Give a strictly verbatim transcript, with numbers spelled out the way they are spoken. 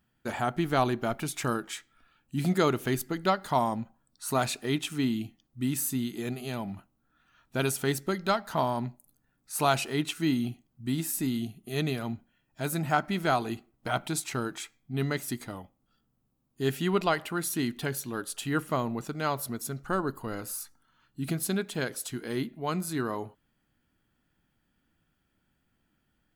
the Happy Valley Baptist Church, you can go to facebook.com slash HVBCNM. That is facebook.com slash HVBCNM, as in Happy Valley Baptist Church, New Mexico. If you would like to receive text alerts to your phone with announcements and prayer requests, you can send a text to eight one zero